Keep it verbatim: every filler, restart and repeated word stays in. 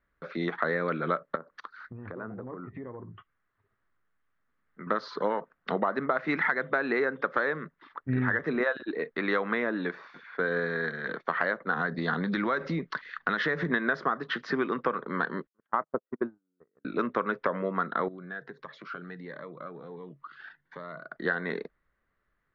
في حياة ولا لأ، مم. الكلام ده تراكمات كله. كتيره برضه. بس اه وبعدين بقى في الحاجات بقى اللي هي انت فاهم، امم. الحاجات اللي هي ال- اليومية اللي في في حياتنا عادي. يعني دلوقتي انا شايف ان الناس ما عادتش تسيب الانتر ما- مش عارفة تسيب ال- الانترنت عموما، او انها تفتح سوشيال ميديا او او او او فيعني